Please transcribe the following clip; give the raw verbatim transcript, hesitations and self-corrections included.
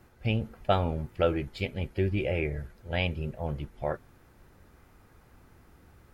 Pink foam floated gently through the air, landing on the park.